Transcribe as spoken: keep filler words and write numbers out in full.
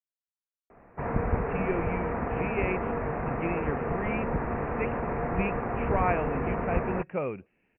T O U G H, and getting your free six-week trial when you type in the code